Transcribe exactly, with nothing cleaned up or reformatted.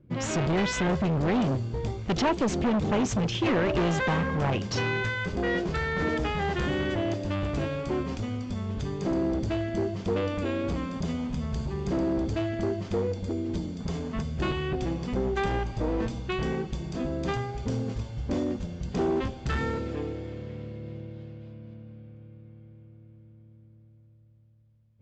Severe sloping green. The toughest pin placement here is back right.